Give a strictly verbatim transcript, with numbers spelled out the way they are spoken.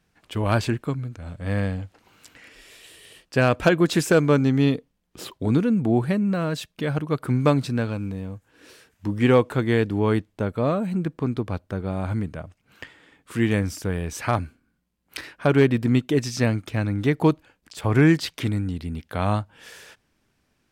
좋아하실 겁니다. 예. 자, 팔구칠삼 번님이 오늘은 뭐 했나 싶게 하루가 금방 지나갔네요. 무기력하게 누워있다가 핸드폰도 봤다가 합니다. 프리랜서의 삶. 하루의 리듬이 깨지지 않게 하는 게 곧 저를 지키는 일이니까